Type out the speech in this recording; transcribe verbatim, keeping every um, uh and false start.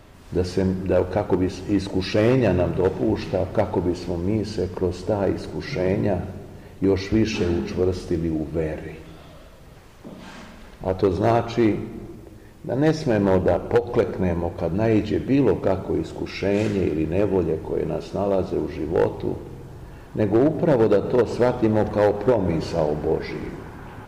da, se, da kako bi iskušenja nam dopušta, kako bismo mi se kroz ta iskušenja još više učvrstili u veri. A to znači da ne smemo da pokleknemo kad naiđe bilo kakvo iskušenje ili nevolje koje nas nalaze u životu, nego upravo da to shvatimo kao promisao Božiju.